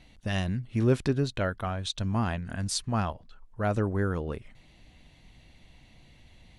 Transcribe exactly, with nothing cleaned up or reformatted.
Then he lifted his dark eyes to mine and smiled rather wearily.